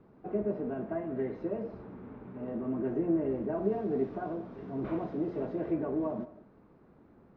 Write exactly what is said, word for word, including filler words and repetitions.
הקטע ב-אלפיים ושש, במגזין גרדיאן, זה נפתח במקום השני של השיר הכי גרוע.